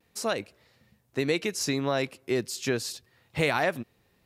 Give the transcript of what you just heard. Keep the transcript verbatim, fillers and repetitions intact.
It's like they make it seem like it's just, hey, I have